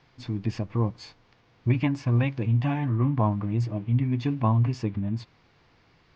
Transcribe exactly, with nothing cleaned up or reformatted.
To this approach, we can select the entire room boundaries or individual boundary segments